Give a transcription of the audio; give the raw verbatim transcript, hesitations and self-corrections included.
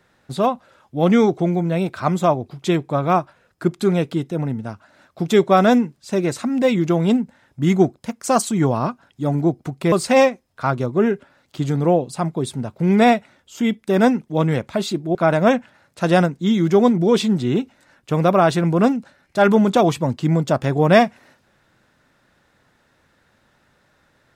원유 공급량이 감소하고 국제유가가 급등했기 때문입니다. 국제유가는 세계 삼 대 유종인 미국 텍사스유와 영국 북해의 가격을 기준으로 삼고 있습니다. 국내 수입되는 원유의 팔십오 가량을 차지하는 이 유종은 무엇인지 정답을 아시는 분은 짧은 문자 오십 원, 긴 문자 백 원에